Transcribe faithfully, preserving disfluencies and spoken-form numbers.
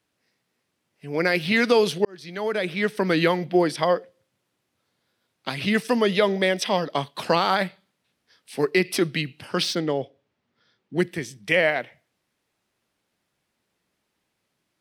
And when I hear those words, you know what I hear from a young boy's heart? I hear from a young man's heart a cry for it to be personal with his dad.